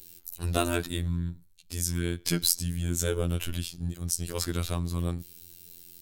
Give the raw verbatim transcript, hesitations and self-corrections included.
Und dann halt eben diese Tipps, die wir selber natürlich uns nicht ausgedacht haben, sondern